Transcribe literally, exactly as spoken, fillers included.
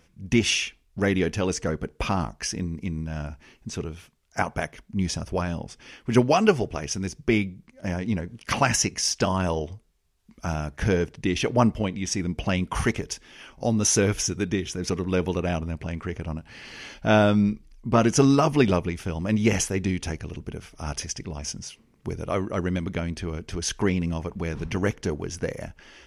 dish radio telescope at Parkes in in, uh, in sort of outback New South Wales, which is a wonderful place, and this big, uh, you know, classic style uh, curved dish. At one point, you see them playing cricket on the surface of the dish. They've sort of leveled it out and they're playing cricket on it. Um, but it's a lovely, lovely film, and yes, they do take a little bit of artistic license with it. I, I remember going to a to a screening of it where the director was there,